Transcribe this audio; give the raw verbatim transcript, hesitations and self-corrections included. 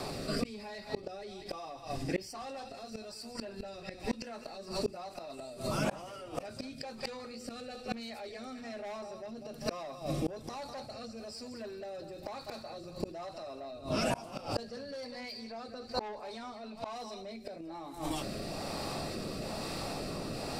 भी है खुदाई का, रिसालत अज रसूल अल्लाह है, कुदरत अज खुदा ताला। हकीकत जो रिसालत में अयां है राज वहदत का, वो ताकत अज रसूल अल्लाह जो ताकत अज खुदा ताला। तजल्ले ने इरादत को अयां अल्फाज में करना,